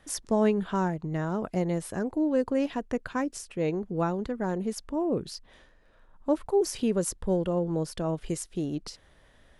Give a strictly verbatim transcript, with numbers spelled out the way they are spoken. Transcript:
It's blowing hard now, and his Uncle Wiggily had the kite string wound around his paws. Of course he was pulled almost off his feet.